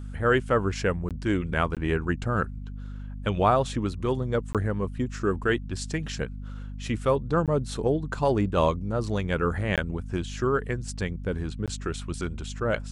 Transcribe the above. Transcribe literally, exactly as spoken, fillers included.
Harry Feversham would do now that he had returned, and while she was building up for him a future of great distinction, she felt Dermot's old collie dog nuzzling at her hand with his sure instinct that his mistress was in distress.